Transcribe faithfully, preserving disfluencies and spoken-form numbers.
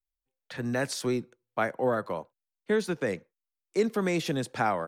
to NetSuite by Oracle. Here's the thing. Information is power,